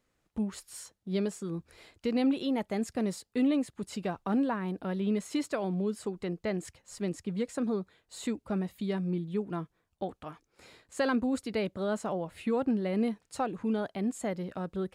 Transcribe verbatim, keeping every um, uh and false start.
Boosts hjemmeside. Det er nemlig en af danskernes yndlingsbutikker online, og alene sidste år modtog den dansk-svenske virksomhed syv komma fire millioner ordre. Selvom Boost i dag breder sig over fjorten lande, tolv hundrede ansatte og er blevet